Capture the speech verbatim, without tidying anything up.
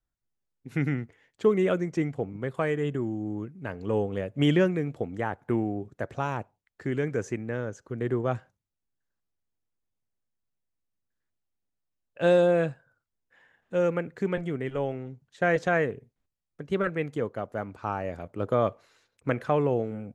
ช่วงนี้เอาจริงๆผมไม่ค่อยได้ดูหนังโรงเลยอะมีเรื่องหนึ่งผมอยากดูแต่พลาดคือเรื่อง The Sinners คุณได้ดูป่ะเออเออมันคือมันอยู่ในโรงใช่ใช่มันที่มันเป็นเกี่ยวกับแวมไพร์อะครับแล้วก็มันเข้าโรง